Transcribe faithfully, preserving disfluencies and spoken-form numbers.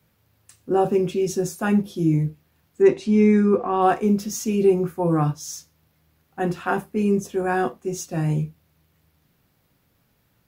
Loving Jesus, thank you that you are interceding for us and have been throughout this day.